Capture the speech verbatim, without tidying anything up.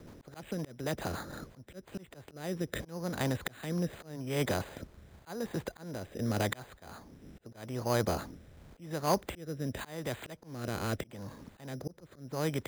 Rasseln der Blätter und plötzlich das leise Knurren eines geheimnisvollen Jägers. Alles ist anders in Madagaskar, sogar die Räuber. Diese Raubtiere sind Teil der Fleckenmarderartigen, einer Gruppe von Säugetieren.